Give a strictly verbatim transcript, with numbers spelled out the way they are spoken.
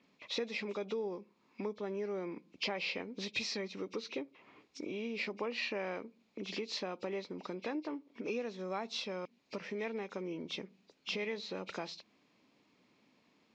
В следующем году мы планируем чаще записывать выпуски и еще больше делиться полезным контентом и развивать парфюмерное комьюнити через подкаст.